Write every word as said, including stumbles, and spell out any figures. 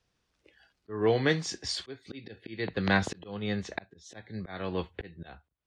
The Romans swiftly defeated the Macedonians at the Second Battle of Pydna.